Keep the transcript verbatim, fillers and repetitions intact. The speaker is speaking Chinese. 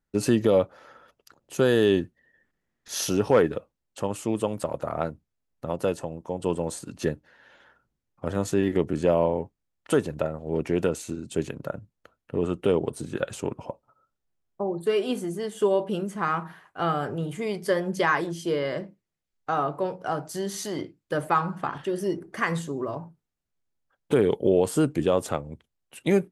这是一个最实惠的，从书中找答案，然后再从工作中实践，好像是一个比较最简单，我觉得是最简单，如果是对我自己来说的话。哦，所以意思是说，平常呃，你去增加一些呃工呃知识的方法，就是看书咯。对，我是比较常，因为